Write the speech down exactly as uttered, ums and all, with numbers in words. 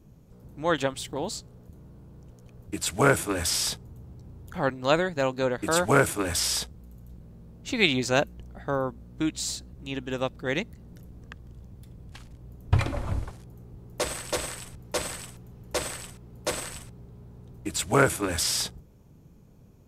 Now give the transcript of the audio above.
More jump scrolls. It's worthless. Hardened leather, that'll go to her. It's worthless. She could use that. Her boots need a bit of upgrading. It's worthless.